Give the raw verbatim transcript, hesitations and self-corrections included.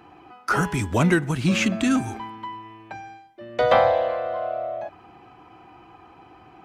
Kirby wondered what he should do.